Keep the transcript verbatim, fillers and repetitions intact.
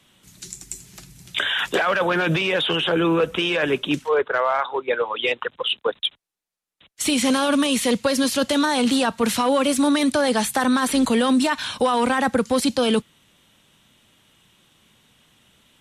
Laura, buenos días. Un saludo a ti, al equipo de trabajo y a los oyentes, por supuesto. Sí, senador Meisel, pues nuestro tema del día, por favor, ¿es momento de gastar más en Colombia o ahorrar a propósito de lo